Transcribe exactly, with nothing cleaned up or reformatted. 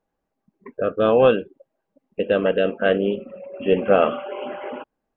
La parole est à Madame Annie Genevard.